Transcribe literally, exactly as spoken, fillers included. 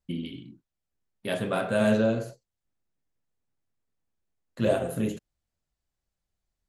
y, y hacen batallas. Claro, freestyle.